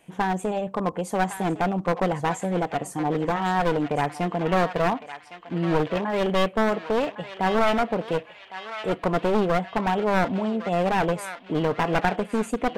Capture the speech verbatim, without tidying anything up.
infancia es como que eso va sentando un poco las bases de la personalidad, de la interacción con el otro, y el tema del deporte está bueno porque, eh, como te digo, es como algo muy integral, es lo, la parte física,